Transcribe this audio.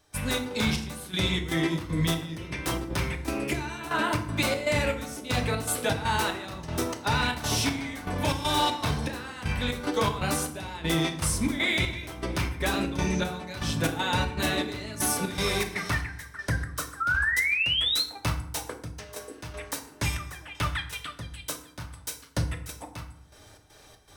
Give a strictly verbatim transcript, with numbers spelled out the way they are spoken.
И счастливый мир, как первый снег растаял, отчего так легко расстались мы в канун долгожданной весны.